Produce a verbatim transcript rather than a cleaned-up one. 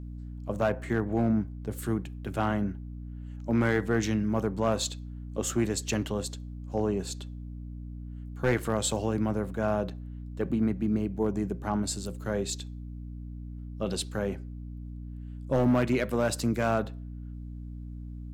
Of thy pure womb the fruit divine, O Mary Virgin, Mother blessed, O sweetest, gentlest, holiest. Pray for us, O Holy Mother of God, that we may be made worthy of the promises of Christ. Let us pray. O Almighty everlasting God,